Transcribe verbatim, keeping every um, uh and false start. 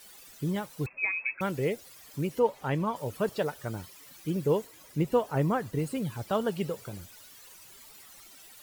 ᱤᱧᱟᱹᱜ ᱠᱩᱥᱤᱭᱟᱱ ᱨᱮ ᱱᱤᱛᱚᱜ ᱟᱭᱢᱟ ᱚᱯᱷᱟᱨ ᱪᱟᱞᱟᱜ ᱠᱟᱱᱟ ᱾ ᱤᱧ ᱫᱚ ᱱᱤᱛᱚᱜ ᱟᱭᱢᱟ ᱰᱨᱮᱥᱤᱧ ᱦᱟᱛᱟᱣ ᱞᱟᱹᱜᱤᱫᱚᱜ ᱠᱟᱱᱟ ᱾